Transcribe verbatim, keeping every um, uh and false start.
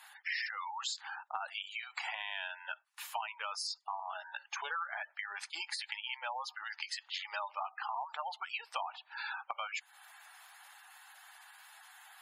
shows. Uh, you can find us on Twitter at Beer with Geeks. You can email us, beer with geeks at gmail dot com. Tell us what you thought about